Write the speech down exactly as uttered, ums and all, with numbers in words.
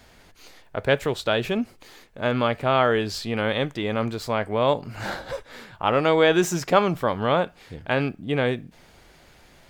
a petrol station and my car is, you know, empty, and I'm just like, well, I don't know where this is coming from, right? Yeah. And, you know,